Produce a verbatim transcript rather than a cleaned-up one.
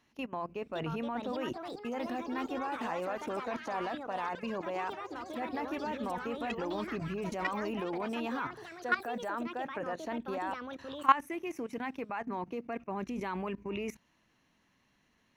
की मौके पर ही मौत हो गई। इधर घटना के बाद हाईवा छोड़कर चालक फरार भी हो गया। घटना के बाद मौके पर लोगों की भीड़ जमा हुई। लोगों ने यहां चक्का जाम कर प्रदर्शन किया। हादसे की सूचना के बाद मौके पर पहुंची जामुल पुलिस।